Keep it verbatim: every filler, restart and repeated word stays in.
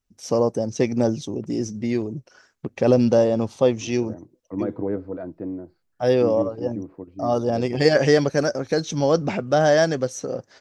اتصالات يعني سيجنالز ودي اس بي والكلام ده يعني، وفايف جي وال... تمام، الميكرويف والانتنس، ايوه تو جي آه، وثري جي يعني وفور جي اه يعني والحاجات دي. هي هي ما كان- ما كانتش مواد بحبها يعني، بس